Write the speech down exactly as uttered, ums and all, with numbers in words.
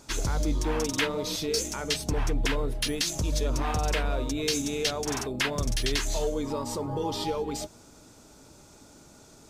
I be doing young shit, I been smoking blunts, bitch. Eat your heart out, yeah, yeah, I was the one, bitch. Always on some bullshit, always